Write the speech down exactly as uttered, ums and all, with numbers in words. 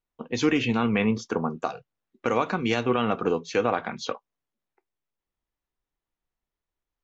És originalment instrumental, però va canviar durant la producció de la cançó.